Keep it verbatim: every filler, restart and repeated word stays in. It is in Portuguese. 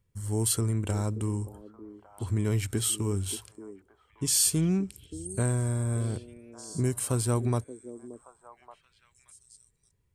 vou ser lembrado por milhões de pessoas. E sim, é, meio que fazer alguma